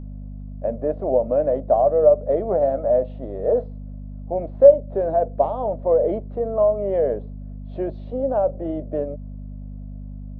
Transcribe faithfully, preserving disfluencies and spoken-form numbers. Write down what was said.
And this woman, a daughter of Abraham as she is, whom Satan had bound for eighteen long years, should she not be been